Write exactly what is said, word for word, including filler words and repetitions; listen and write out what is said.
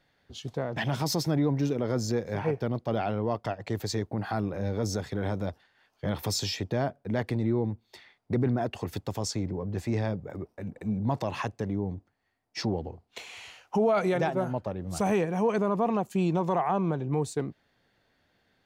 الشتاء. احنا خصصنا اليوم جزء لغزة صحيح. حتى نطلع على الواقع كيف سيكون حال غزة خلال هذا خلال فصل الشتاء، لكن اليوم قبل ما أدخل في التفاصيل وأبدأ فيها، المطر حتى اليوم شو وضعه؟ هو يعني المطر صحيح، هو إذا نظرنا في نظرة عامة للموسم